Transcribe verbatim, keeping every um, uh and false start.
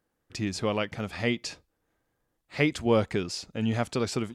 who are like kind of hate hate workers, and you have to like sort of